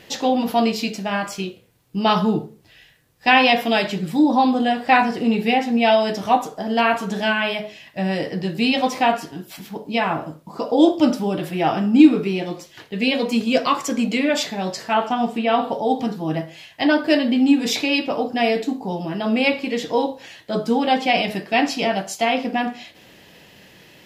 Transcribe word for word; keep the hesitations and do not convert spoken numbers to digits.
komen van die situatie, maar hoe? Ga jij vanuit je gevoel handelen? Gaat het universum jou het rad laten draaien? Uh, de wereld gaat ja, geopend worden voor jou. Een nieuwe wereld. De wereld die hier achter die deur schuilt, gaat dan voor jou geopend worden. En dan kunnen die nieuwe schepen ook naar je toe komen. En dan merk je dus ook dat doordat jij in frequentie aan het stijgen bent,